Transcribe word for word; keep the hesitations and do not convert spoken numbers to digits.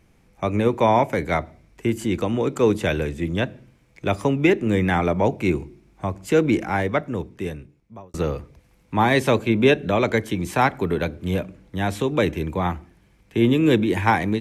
Hoặc nếu có phải gặp thì chỉ có mỗi câu trả lời duy nhất là không biết người nào là Báu Cửu hoặc chưa bị ai bắt nộp tiền bao giờ. Mãi sau khi biết đó là các trinh sát của đội đặc nhiệm nhà số bảy Thiền Quang thì những người bị hại mới